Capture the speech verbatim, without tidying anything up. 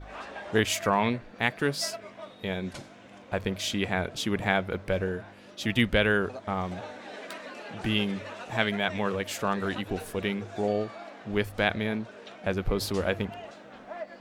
very strong actress, and I think she had she would have a better she would do better um, being having that more like stronger equal footing role with Batman, as opposed to where I think